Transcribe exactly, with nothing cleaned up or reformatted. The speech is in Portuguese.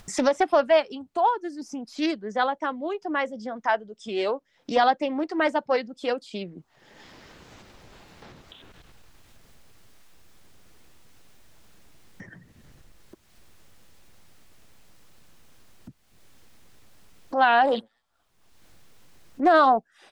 Se você for ver, em todos os sentidos, ela tá muito mais adiantada do que eu e ela tem muito mais apoio do que eu tive. Claro. Não.